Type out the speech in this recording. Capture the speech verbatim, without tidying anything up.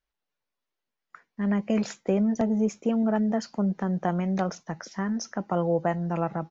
En aquells temps existia un gran descontentament dels texans cap al govern de la República.